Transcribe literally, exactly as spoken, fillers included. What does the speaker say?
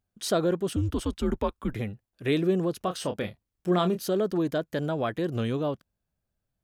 दूदसागरपसून तसो चडपाक कठीण, रेल्वेन वचपाक सोंपें, पूण आमी चलत वयतात तेन्ना वाटेर न्हंयो गावतात.